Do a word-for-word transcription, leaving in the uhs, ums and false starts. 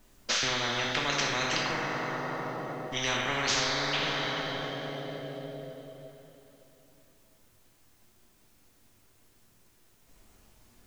razonamiento matemático y han progresado mucho.